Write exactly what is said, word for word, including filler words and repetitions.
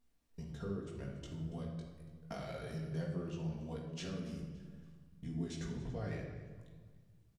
encouragement to what uh, endeavors on what journey you wish to apply it.